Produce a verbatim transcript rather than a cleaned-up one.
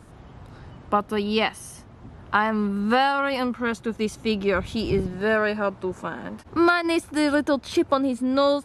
But uh, yes, I'm very impressed with this figure. He is very hard to find. Minus the little chip on his nose